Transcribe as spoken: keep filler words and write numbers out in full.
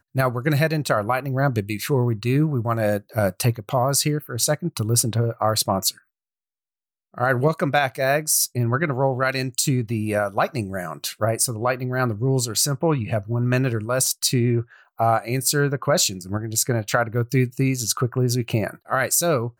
Now we're going to head into our lightning round, but before we do, we want to uh, take a pause here for a second to listen to our sponsor. All right, welcome back, Ags, and we're going to roll right into the uh, lightning round, right? So the lightning round, the rules are simple. You have one minute or less to uh, answer the questions, and we're just going to try to go through these as quickly as we can. All right, so